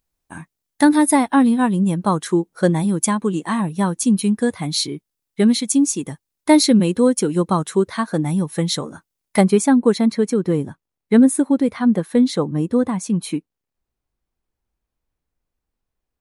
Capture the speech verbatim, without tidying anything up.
当她在二零二零年爆出和男友加布里埃尔要进军歌坛时，人们是惊喜的，但是没多久又爆出她和男友分手了，感觉像过山车就对了，人们似乎对他们的分手没多大兴趣。